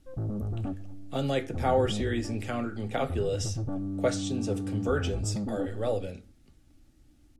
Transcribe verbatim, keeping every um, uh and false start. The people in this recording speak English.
Unlike the power series encountered in calculus, questions of convergence are irrelevant.